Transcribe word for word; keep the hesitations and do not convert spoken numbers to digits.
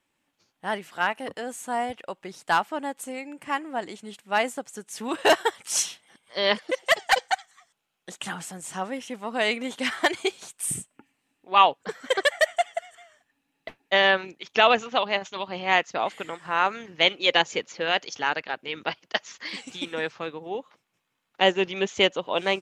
Ja, die Frage ist halt, ob ich davon erzählen kann, weil ich nicht weiß, ob sie zuhört. Äh. Ich glaube, sonst habe ich die Woche eigentlich gar nichts. Wow. ähm, ich glaube, es ist auch erst eine Woche her, als wir aufgenommen haben. Wenn ihr das jetzt hört, ich lade gerade nebenbei das, die neue Folge hoch. Also die müsste jetzt auch online